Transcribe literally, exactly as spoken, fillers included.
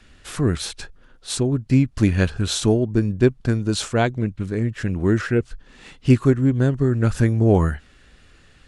First, so deeply had his soul been dipped in this fragment of ancient worship, he could remember nothing more.